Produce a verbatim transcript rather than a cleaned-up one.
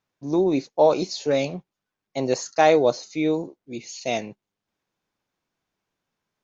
blew with all its strength, and the sky was filled with sand.